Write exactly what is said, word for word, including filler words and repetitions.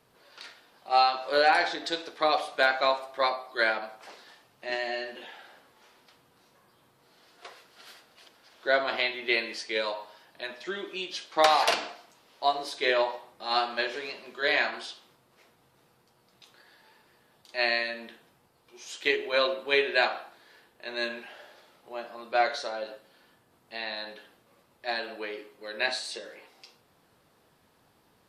Uh, I actually took the props back off the prop grab and grabbed my handy dandy scale, and threw each prop on the scale, uh, measuring it in grams, and weighed it out, and then went on the back side and added weight where necessary.